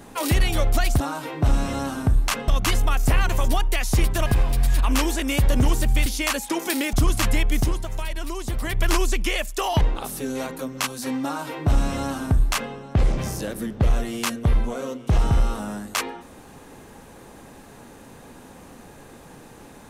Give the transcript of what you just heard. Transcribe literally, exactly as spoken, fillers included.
It ain't your place, my mind. Oh, this my town. If I want that shit, then I'm losing it. The noose and fit shit, a stupid myth. Choose to dip, you choose to fight or lose your grip and lose a gift. Oh, I feel like I'm losing my mind. Is everybody in the world blind?